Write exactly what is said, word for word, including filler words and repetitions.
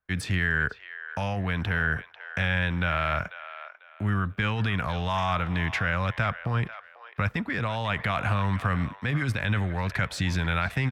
dudes here all winter, and uh, we were building a lot of new trail at that point. But I think we had all like got home from, maybe it was the end of a World Cup season, and I think